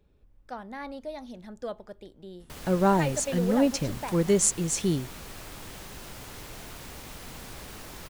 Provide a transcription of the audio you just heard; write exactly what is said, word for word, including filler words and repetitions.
ก่อนหน้านี้ก็ยังเห็นทำตัวปกติดี Arise, anoint him, for this is he.